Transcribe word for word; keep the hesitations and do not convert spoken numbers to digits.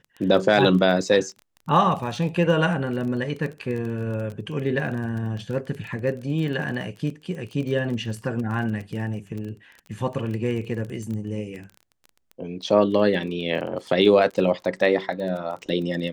ده فعلا بقى اساسي. اه فعشان كده لا، انا لما لقيتك آه، بتقولي لا انا اشتغلت في الحاجات دي، لا انا اكيد اكيد يعني مش هستغنى عنك يعني في الفترة اللي جاية كده بإذن الله يعني. ان شاء الله يعني، في اي وقت لو احتجت اي حاجة هتلاقيني يعني.